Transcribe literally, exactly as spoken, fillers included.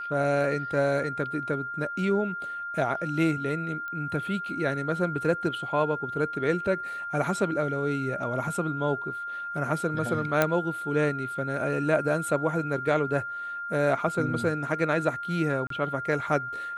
فانت انت بت... انت بتنقيهم. ع- ليه؟ لان انت فيك يعني مثلا بترتب صحابك وبترتب عيلتك على حسب الاولويه او على حسب الموقف. انا حصل دي مثلا حقيقة. معايا موقف فلاني، فانا آه، لا ده انسب واحد ان ارجع له ده. آه، حصل مثلا مم. ان حاجه انا عايز احكيها ومش عارف احكيها لحد،